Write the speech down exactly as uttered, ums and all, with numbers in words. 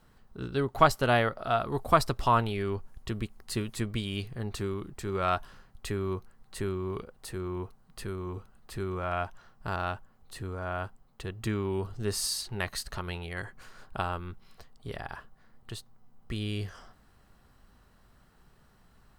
the request that I uh, request upon you to be to to be and to to uh, to to to to to uh, uh, to uh, to do this next coming year. Um, yeah, just be